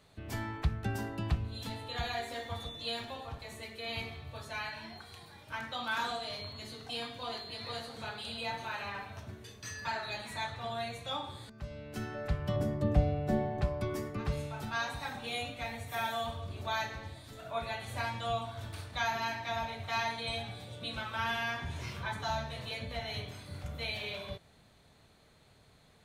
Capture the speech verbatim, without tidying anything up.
Y les quiero agradecer por su tiempo, porque sé que pues han, han tomado de, de su tiempo, del tiempo de su familia para, para organizar todo esto. A mis papás también, que han estado igual organizando cada, cada detalle. Mi mamá ha estado al pendiente de, de